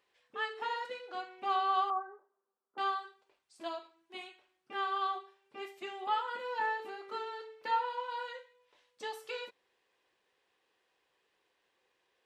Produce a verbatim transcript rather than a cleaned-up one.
I'm having a ball. Don't stop me now. If you want to have a good time, just give